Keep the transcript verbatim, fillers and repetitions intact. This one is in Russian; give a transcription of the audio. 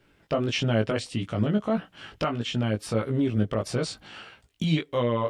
там начинает расти экономика, там начинается мирный процесс. И э,